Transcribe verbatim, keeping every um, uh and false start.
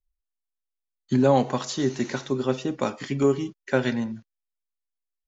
Il a en partie été cartographié par Grigori Karelin.